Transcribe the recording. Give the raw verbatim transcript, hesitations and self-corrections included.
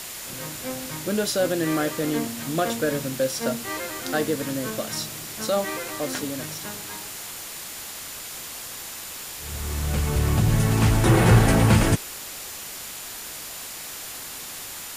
Windows seven, in my opinion, much better than Vista. I give it an A plus. So, I'll see you next time.